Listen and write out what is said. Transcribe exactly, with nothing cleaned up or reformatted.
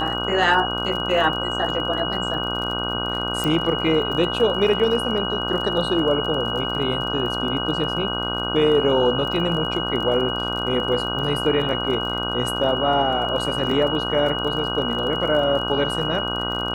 te da, te, te da a pensar, te pone a pensar. Sí, porque de hecho, mira, yo honestamente creo que no soy igual como muy creyente de espíritus y así, pero no tiene mucho que igual, eh, pues una historia en la que estaba, o sea, salí a buscar cosas con mi novia para poder cenar